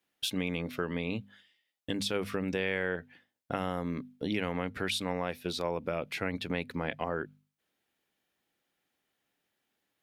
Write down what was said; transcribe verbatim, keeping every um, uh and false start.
meaning for me. And so from there, um, you know, my personal life is all about trying to make my art